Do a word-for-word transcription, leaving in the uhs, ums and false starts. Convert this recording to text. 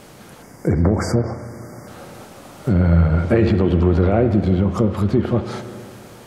in Bokstel. Uh, eentje op de boerderij, die dus ook coöperatief was.